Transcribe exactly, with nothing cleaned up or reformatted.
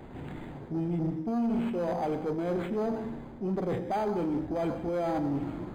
un impulso al comercio, un respaldo en el cual puedan